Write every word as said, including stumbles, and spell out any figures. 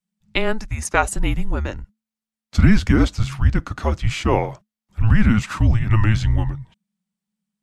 and these fascinating women. Today's guest is Rita Cacotti Shaw, and Rita is truly an amazing woman.